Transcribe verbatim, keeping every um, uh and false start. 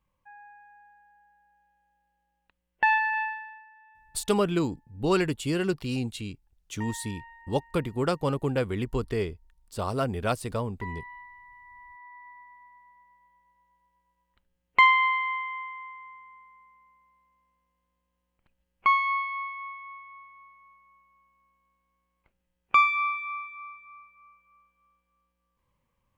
కస్టమర్లు బోలెడు చీరలు తీయించి, చూసి, ఒక్కటి కూడా కొనకుండా వెళ్ళిపోతే చాలా నిరాశగా ఉంటుంది.